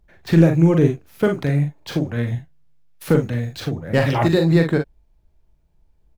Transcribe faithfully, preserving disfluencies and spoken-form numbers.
til at nu er det fem dage, to dage, fem dage, to dage. Ja, eller, det er den, vi har kørt.